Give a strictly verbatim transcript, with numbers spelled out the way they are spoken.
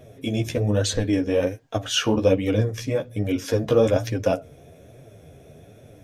inician una serie de absurda violencia en el centro de la ciudad.